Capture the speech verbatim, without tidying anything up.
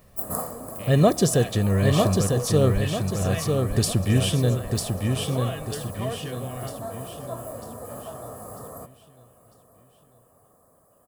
And not just that generation, and not just that generation, but also distribution and distribution and distribution and distribution.